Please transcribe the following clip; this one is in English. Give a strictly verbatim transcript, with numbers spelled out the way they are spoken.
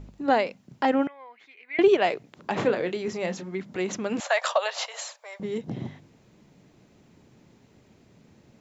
like I don't know he really like I feel like really using it as a replacement psychologist maybe